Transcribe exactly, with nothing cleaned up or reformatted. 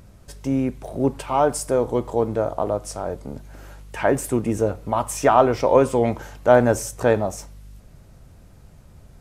Die brutalste Rückrunde aller Zeiten. Teilst du diese martialische Äußerung deines Trainers?